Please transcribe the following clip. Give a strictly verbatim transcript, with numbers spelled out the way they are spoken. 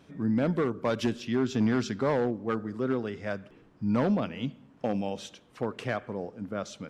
Remember budgets years and years ago where we literally had no money almost for capital investment.